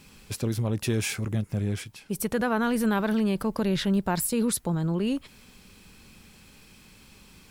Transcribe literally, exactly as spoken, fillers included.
ktorý sme mali tiež urgentne riešiť. Vy ste teda v analýze navrhli niekoľko riešení, pár ste ich už spomenuli.